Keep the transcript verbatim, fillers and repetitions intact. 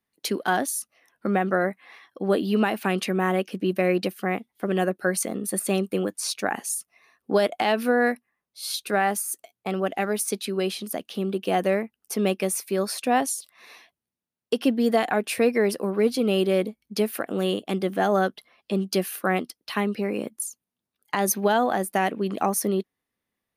to us. Remember, what you might find traumatic could be very different from another person. It's the same thing with stress. Whatever stress and whatever situations that came together to make us feel stressed, it could be that our triggers originated differently and developed in different time periods, as well as that we also need